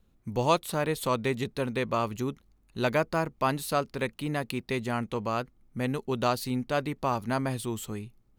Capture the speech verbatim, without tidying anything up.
ਬਹੁਤ ਸਾਰੇ ਸੌਦੇ ਜਿੱਤਣ ਦੇ ਬਾਵਜੂਦ ਲਗਾਤਾਰ ਪੰਜ ਸਾਲ ਤਰੱਕੀ ਨਾ ਕੀਤੇ ਜਾਣ ਤੋਂ ਬਾਅਦ ਮੈਨੂੰ ਉਦਾਸੀਨਤਾ ਦੀ ਭਾਵਨਾ ਮਹਿਸੂਸ ਹੋਈ।